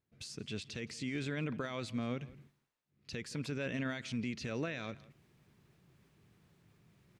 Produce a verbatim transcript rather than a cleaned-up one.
that just takes the user into browse mode, takes them to that interaction detail layout,